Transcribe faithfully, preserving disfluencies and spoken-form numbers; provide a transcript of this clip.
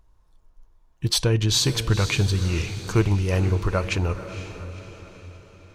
It stages six productions a year, including the annual production of